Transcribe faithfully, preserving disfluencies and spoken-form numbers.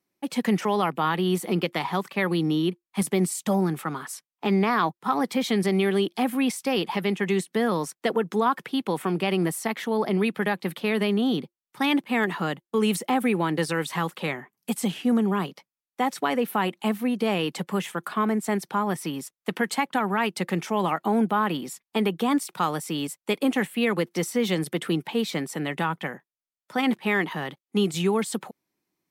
to control our bodies and get the health care we need has been stolen from us. And now, politicians in nearly every state have introduced bills that would block people from getting the sexual and reproductive care they need. Planned Parenthood believes everyone deserves health care. It's a human right. That's why they fight every day to push for common-sense policies that protect our right to control our own bodies and against policies that interfere with decisions between patients and their doctor. Planned Parenthood needs your support.